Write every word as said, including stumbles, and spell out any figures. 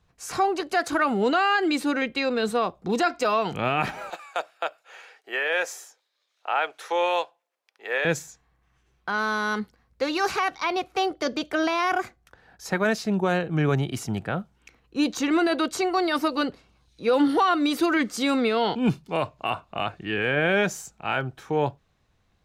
성직자처럼 온화한 미소를 띄우면서 무작정. 아, yes, I'm too. Yes. Um, do you have anything to declare? 세관에 신고할 물건이 있습니까? 이 질문에도 친구 녀석은 염화한 미소를 지으며 음, 아, 아, 아, yes, I'm too.